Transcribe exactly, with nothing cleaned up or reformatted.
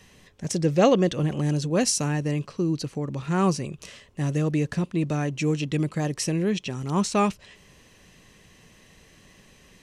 That's a development on Atlanta's west side that includes affordable housing. Now, they'll be accompanied by Georgia Democratic Senators Jon Ossoff